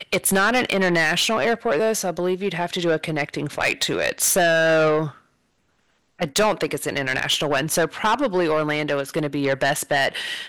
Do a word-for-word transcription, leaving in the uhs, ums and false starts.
It's not an international airport, though, so I believe you'd have to do a connecting flight to it. So I don't think it's an international one. So probably Orlando is going to be your best bet.